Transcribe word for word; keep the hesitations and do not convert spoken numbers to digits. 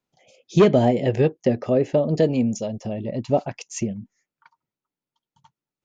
Hierbei erwirbt der Käufer Unternehmensanteile, etwa Aktien.